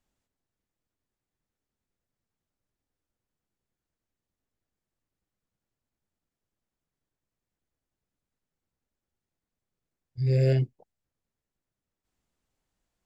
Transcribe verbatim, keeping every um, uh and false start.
へえ。